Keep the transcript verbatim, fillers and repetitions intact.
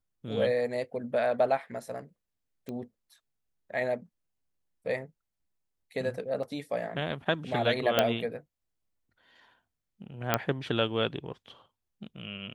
امم. وناكل بقى بلح مثلا، توت، عنب، فاهم؟ كده تبقى لطيفة يعني، ما بحبش ومع العيلة الاجواء بقى دي. وكده. ما بحبش الاجواء دي برضه.